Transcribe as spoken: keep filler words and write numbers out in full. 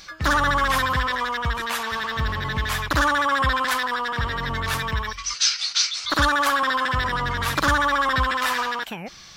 Curve.